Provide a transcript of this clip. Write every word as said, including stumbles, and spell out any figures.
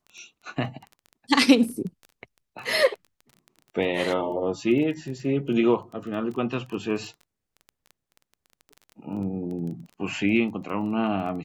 Ay, sí. Pero sí, sí, sí, pues digo, al final de cuentas, pues es, mm, pues sí, encontrar una amistad